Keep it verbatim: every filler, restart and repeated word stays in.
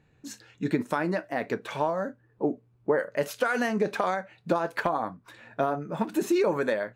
You can find them at guitar, oh, where? At starland guitar dot com. Um, hope to see you over there.